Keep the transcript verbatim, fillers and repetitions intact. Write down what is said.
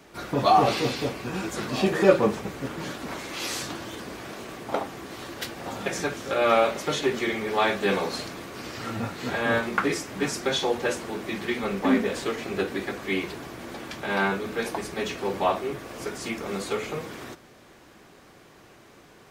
She happened. Except, uh, especially during the live demos. And this, this special test will be driven by the assertion that we have created. And we press this magical button, succeed on assertion,